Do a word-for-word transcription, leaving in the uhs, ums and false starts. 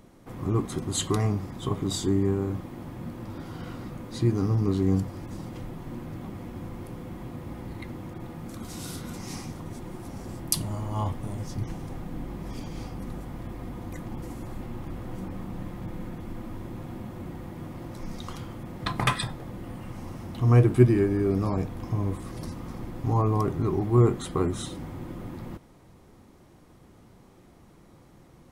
I looked at the screen so I could see uh, see the numbers again. Oh, thirty. I made a video the other night of my like little workspace.